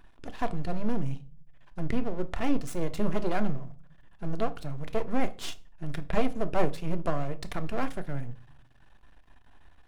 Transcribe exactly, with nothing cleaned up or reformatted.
but hadn't any money, and people would pay to see a two-headed animal, and the doctor would get rich and could pay for the boat he had borrowed to come to Africa in.